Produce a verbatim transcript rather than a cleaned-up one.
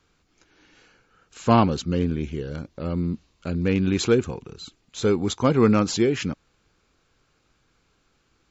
farmers mainly here, um, and mainly slaveholders. So it was quite a renunciation.